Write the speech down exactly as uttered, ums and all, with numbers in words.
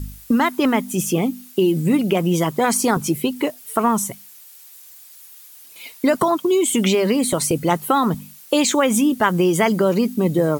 mathématicien et vulgarisateur scientifique français. Le contenu suggéré sur ces plateformes est choisi par des algorithmes de